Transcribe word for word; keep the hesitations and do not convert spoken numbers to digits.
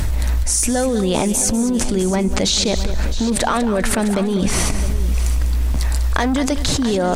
Slowly and smoothly went the ship, moved onward from beneath. Under the keel,